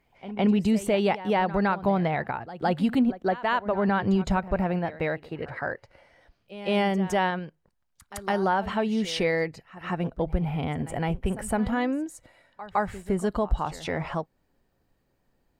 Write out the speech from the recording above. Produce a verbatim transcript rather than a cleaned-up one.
And we do say, yeah, yeah, we're not going there, God. Like you can like that, but we're not. And you talk about having that barricaded heart. And um, I love how you shared having open hands. And I think sometimes our physical posture helps